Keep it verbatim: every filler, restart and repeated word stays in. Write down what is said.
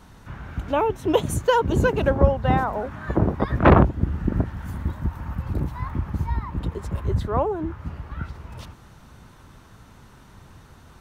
Now it's messed up. It's not gonna roll down. It's, it's rolling.